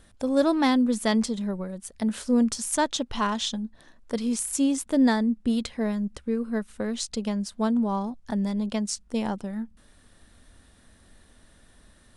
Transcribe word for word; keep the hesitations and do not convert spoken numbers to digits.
The little man resented her words and flew into such a passion that he seized the nun, beat her, and threw her first against one wall and then against the other.